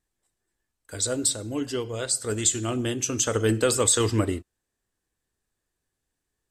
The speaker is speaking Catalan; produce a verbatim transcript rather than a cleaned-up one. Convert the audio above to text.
Casant-se molt joves, tradicionalment són serventes dels seus marits.